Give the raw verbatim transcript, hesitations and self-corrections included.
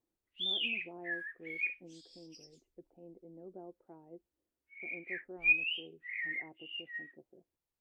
Martin Weil's group in Cambridge obtained a Nobel Prize for interferometry and aperture synthesis.